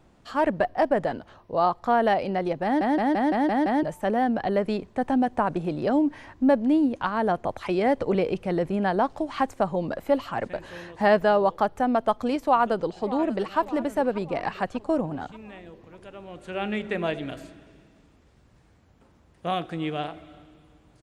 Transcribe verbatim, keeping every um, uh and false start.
حرب أبدا، وقال إن اليابان السلام الذي تتمتع به اليوم مبني على تضحيات أولئك الذين لاقوا حتفهم في الحرب. هذا وقد تم تقليص عدد الحضور بالحفل بسبب جائحة كورونا.